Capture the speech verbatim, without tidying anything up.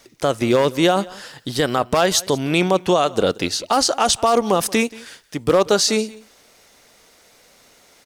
τα διόδια για να πάει στο μνήμα του άντρα της. Ας, ας πάρουμε αυτή την πρόταση